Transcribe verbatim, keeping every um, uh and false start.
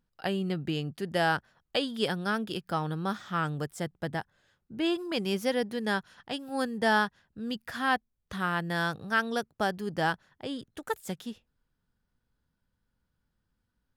ꯑꯩꯅ ꯕꯦꯡꯛꯇꯨꯗ ꯑꯩꯒꯤ ꯑꯉꯥꯡꯒꯤ ꯑꯦꯀꯥꯎꯟꯠ ꯑꯃ ꯍꯥꯡꯕ ꯆꯠꯄꯗ ꯕꯦꯡꯛ ꯃꯦꯅꯦꯖꯔ ꯑꯗꯨꯅ ꯑꯩꯉꯣꯟꯗ ꯃꯤꯈꯥꯊꯥꯅ ꯉꯥꯡꯂꯛꯄ ꯑꯗꯨꯗ ꯑꯩ ꯇꯨꯀꯠꯆꯈꯤ꯫